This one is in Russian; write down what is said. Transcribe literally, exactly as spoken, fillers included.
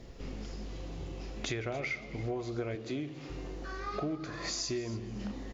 тираж возгради кут семь